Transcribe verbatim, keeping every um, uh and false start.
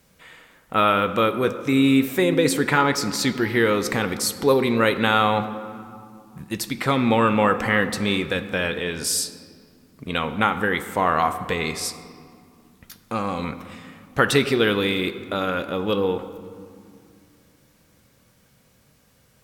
Uh, but with the fan base for comics and superheroes kind of exploding right now, it's become more and more apparent to me that that is, you know, not very far off base. Um, particularly uh, a little